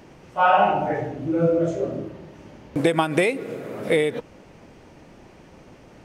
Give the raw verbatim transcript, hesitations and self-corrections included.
para infraestructura de educación. Demandé eh,